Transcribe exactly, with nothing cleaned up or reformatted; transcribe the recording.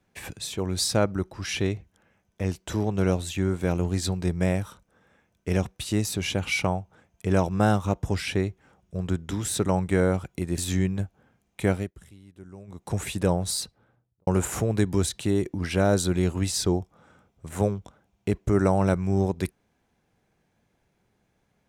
Sur le sable couché, elles tournent leurs yeux vers l'horizon des mers, et leurs pieds se cherchant et leurs mains rapprochées ont de douces langueurs et des unes, cœur épris de longues confidences, dans le fond des bosquets où jasent les ruisseaux, vont épelant l'amour des